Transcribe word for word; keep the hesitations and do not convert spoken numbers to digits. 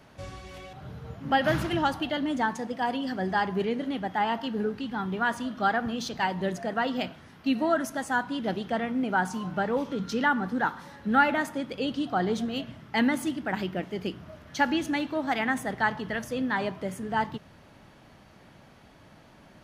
Palwal civil hospital में जांच अधिकारी हवलदार वीरेंद्र ने बताया कि भिड़ुकी गांव निवासी गौरव ने शिकायत दर्ज करवाई है कि वो और उसका साथी रविकरण निवासी बरोट जिला मथुरा नोएडा स्थित एक ही कॉलेज में एमएससी की पढ़ाई करते थे। छब्बीस मई को हरियाणा सरकार की तरफ से नायब तहसीलदार की